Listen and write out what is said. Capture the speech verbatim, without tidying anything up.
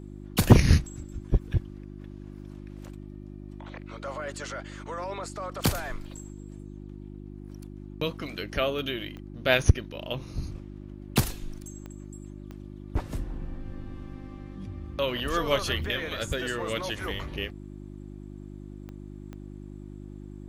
Ну давайте же, we're almost out of time. Welcome to Call of Duty basketball. Oh, you were watching him? I thought you were watching me in game.